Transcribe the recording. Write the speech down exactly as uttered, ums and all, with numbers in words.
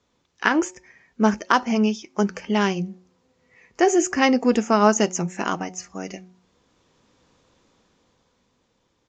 Angst macht abhängig und klein. Das ist keine gute Voraussetzung für Arbeitsfreude.